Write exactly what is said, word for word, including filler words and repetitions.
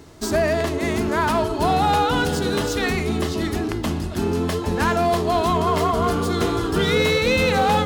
saying I want to change you, and I don't want to realize